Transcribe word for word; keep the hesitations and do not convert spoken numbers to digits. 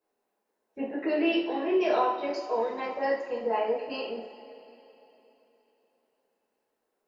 Typically, only the object's own methods can directly influence.